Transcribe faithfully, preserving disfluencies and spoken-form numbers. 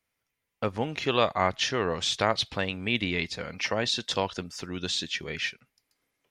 Avuncular Arturo starts playing mediator and tries to talk them through the situation.